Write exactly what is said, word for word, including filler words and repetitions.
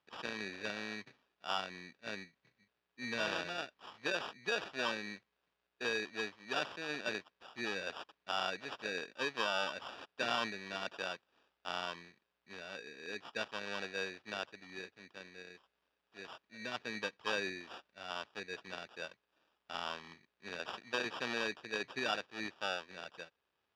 and, um, and, no, this, this one, the, the lesson is this, uh, just a, overall astounding matchup. Um, you know, it's definitely one of those match of the year contenders. Just nothing but praise, uh, for this matchup. Um, you know, very similar to the two out of three falls matchup.